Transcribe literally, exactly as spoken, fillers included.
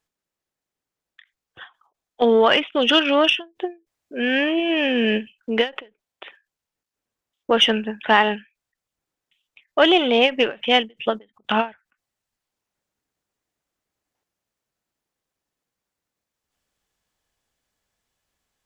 هو اسمه جورج واشنطن. امم جت واشنطن فعلا. قولي اللي هي بيبقى فيها البيت الابيض كنت هعرف.